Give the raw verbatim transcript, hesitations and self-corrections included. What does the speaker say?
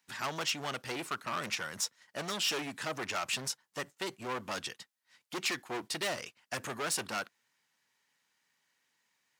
how much you want to pay for car insurance, and they'll show you coverage options that fit your budget. Get your quote today at Progressive dot com.